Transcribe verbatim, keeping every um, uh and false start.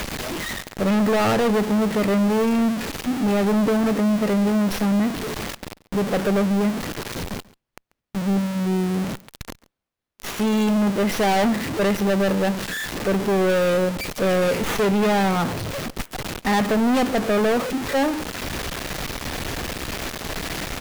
Por ejemplo, ahora yo tengo que rendir, día veintiuno tengo que rendir un examen de patología. Y sí, muy pesado, pero es la verdad, porque eh, sería anatomía patológica,